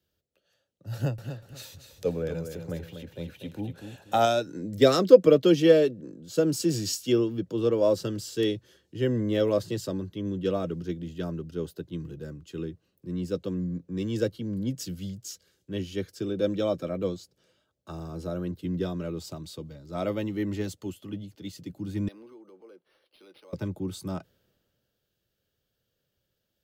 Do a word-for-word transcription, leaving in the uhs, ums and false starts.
To byl jeden z těch mých vtipných vtipů. A dělám to proto, že jsem si zjistil, vypozoroval jsem si, že mě vlastně samotnému dělá dobře, když dělám dobře ostatním lidem. Čili není, za tom, není zatím nic víc, než že chci lidem dělat radost a zároveň tím dělám radost sám sobě. Zároveň vím, že je spoustu lidí, kteří si ty kurzy nemůžou dovolit. Čili třeba ten kurz na